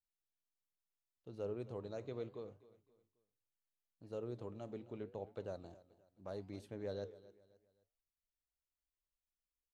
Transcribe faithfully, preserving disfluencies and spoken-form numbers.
तो ज़रूरी थोड़ी ना कि बिल्कुल, ज़रूरी थोड़ी ना बिल्कुल ही टॉप पे जाना है, भाई बीच में भी आ जाए।